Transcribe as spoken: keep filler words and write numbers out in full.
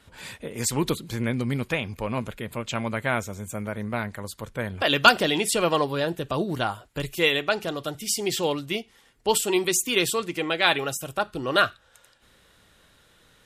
E soprattutto prendendo meno tempo, no? Perché facciamo da casa senza andare in banca, allo sportello. Beh, le banche all'inizio avevano ovviamente paura, perché le banche hanno tantissimi soldi, possono investire i soldi che magari una startup non ha.